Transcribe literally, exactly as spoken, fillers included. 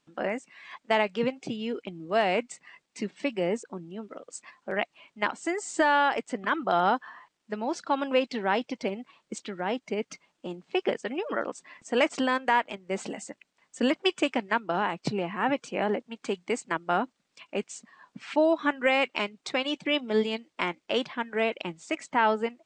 numbers that are given to you in words to figures or numerals. All right. Now, since uh, it's a number, the most common way to write it in is to write it in figures or numerals. So let's learn that in this lesson. So let me take a number. Actually, I have it here. Let me take this number. It's four hundred twenty-three million eight hundred six thousand